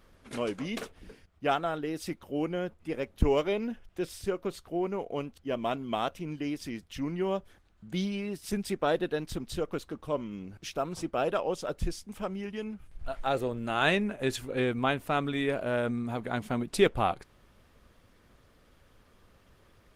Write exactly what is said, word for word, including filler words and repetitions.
Neuwied. Jana Lesi-Krone, Direktorin des Zirkus Krone, und ihr Mann Martin Lesi Junior Wie sind Sie beide denn zum Zirkus gekommen? Stammen Sie beide aus Artistenfamilien? Also nein, ich, äh, meine Familie ähm, hat angefangen mit Tierpark.